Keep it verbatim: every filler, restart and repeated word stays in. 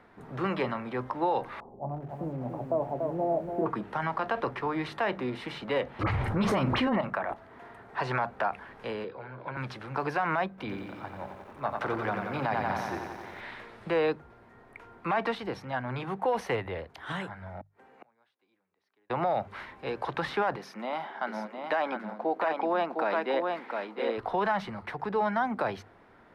文芸の魅力を同じ市民の方をはじめ広く一般の方と共有したいという趣旨でにせんきゅうねんから始まった、えー、尾道文学三昧っていうあの、まあ、プログラムになります。で毎年ですねあのに部構成で、はい、あのども、えー、今年はですねあのねだいに部の公開講演会で、えー、講談師の極道南海